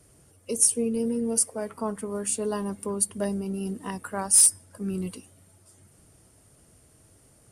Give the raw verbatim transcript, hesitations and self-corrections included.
Its renaming was quite controversial and opposed by many in Accra's community.